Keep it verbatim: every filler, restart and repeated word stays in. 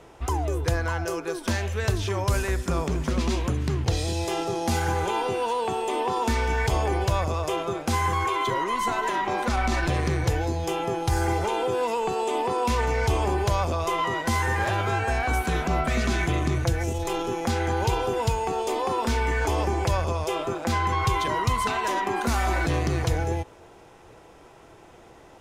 then I know the strength will surely flow through. Oh, oh, oh, oh, oh. Jerusalem calling. Oh, oh, oh, oh, oh. Everlasting peace. Oh, oh, oh, oh, oh. Jerusalem calling.